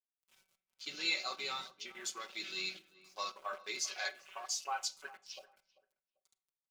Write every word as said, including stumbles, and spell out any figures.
Keighley Albion Juniors Rugby League Club are based at Crossflatts Cricket Club.